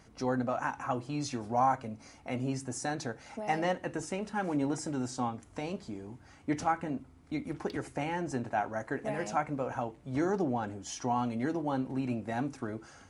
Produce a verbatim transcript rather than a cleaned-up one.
Jordan about how he's your rock and, and he's the center. Right. And then at the same time, when you listen to the song Thank You, you're talking, you, you put your fans into that record, and right. they're talking about how you're the one who's strong and you're the one leading them through.